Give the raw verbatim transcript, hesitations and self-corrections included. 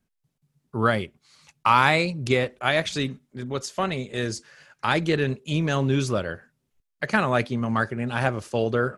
Right. I get, I actually, what's funny is I get an email newsletter. I kind of like email marketing. I have a folder